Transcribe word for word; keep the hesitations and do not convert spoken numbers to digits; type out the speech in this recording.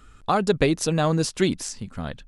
"Our debates are now in the streets," he cried.